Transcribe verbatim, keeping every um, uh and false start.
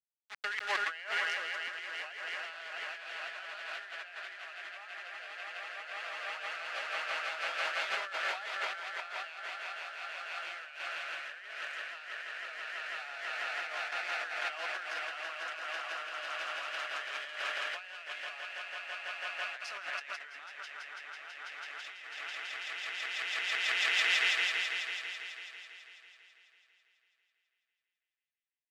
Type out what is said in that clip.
Excellent. Thank you very much.